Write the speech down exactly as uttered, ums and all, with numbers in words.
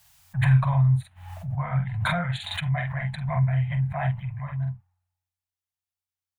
The Gons were encouraged to migrate to Bombay and find employment.